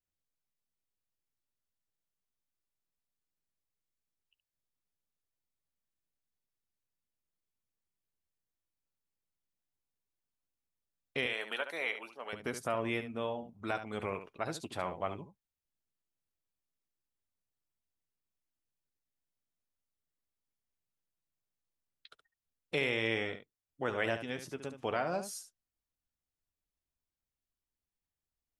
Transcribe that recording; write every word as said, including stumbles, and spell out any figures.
Eh, mira que últimamente he estado viendo Black Mirror. ¿La has escuchado o algo? Eh, bueno, ella tiene siete temporadas.